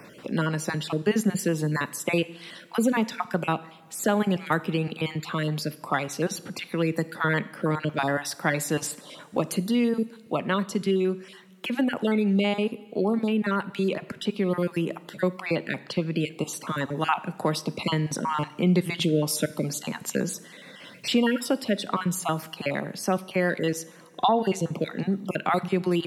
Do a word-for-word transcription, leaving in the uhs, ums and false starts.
non-essential businesses in that state. Liz and I talk about selling and marketing in times of crisis, particularly the current coronavirus crisis, what to do, what not to do, given that learning may or may not be a particularly appropriate activity at this time. A lot, of course, depends on individual circumstances. She and I also touch on self-care. Self-care is always important, but arguably